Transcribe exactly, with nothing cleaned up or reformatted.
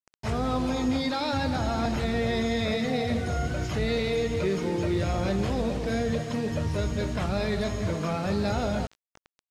नाम निराला है, सेठ हो या नौकर तू सबका रखवाला।